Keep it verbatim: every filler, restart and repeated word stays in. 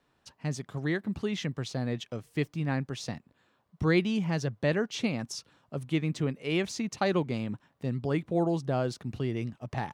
has a career completion percentage of fifty-nine percent. Brady has a better chance of getting to an A F C title game than Blake Bortles does completing a pass.